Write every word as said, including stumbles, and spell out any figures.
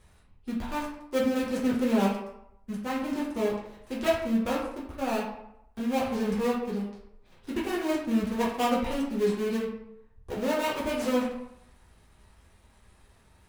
He passed the magnificent off and sank into thought, forgetting both the prayer and what had interrupted it. He began listening to what Father Pacey was reading, but worn out with exhaustion.